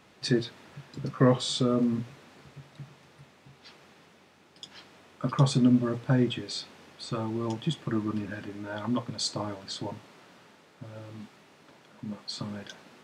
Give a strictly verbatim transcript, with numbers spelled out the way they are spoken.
across um, across a number of pages. So we'll just put a running head in there. I'm not going to style this one um, on that side.